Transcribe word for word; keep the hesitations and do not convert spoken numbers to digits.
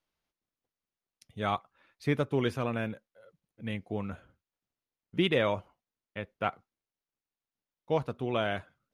Ja siitä tuli sellainen niin kuin video, että kohta tulee